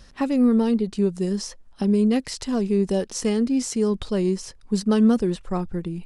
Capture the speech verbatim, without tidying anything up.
Having reminded you of this, I may next tell you that Sandy Seal Place was my mother's property.